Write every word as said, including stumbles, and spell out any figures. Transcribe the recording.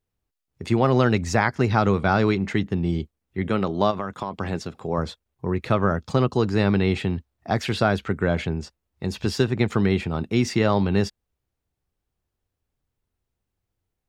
If you want to learn exactly how to evaluate and treat the knee, you're going to love our comprehensive course where we cover our clinical examination, exercise progressions, and specific information on A C L, meniscus,